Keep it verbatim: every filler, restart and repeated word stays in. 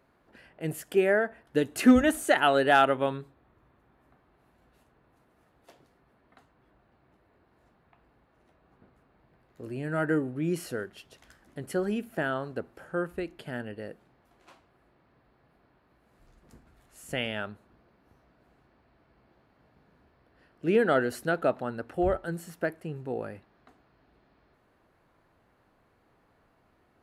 and scare the tuna salad out of them. Leonardo researched until he found the perfect candidate. Sam. Leonardo snuck up on the poor, unsuspecting boy.